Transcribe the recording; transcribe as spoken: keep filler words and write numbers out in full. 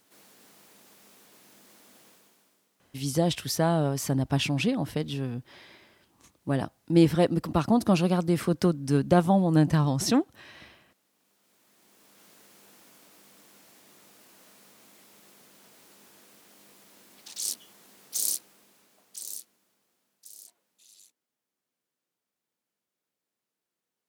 Visage, tout ça, ça n'a pas changé en fait. Je... Voilà. Mais, vrai... Mais par contre, quand je regarde des photos de... d'avant mon intervention,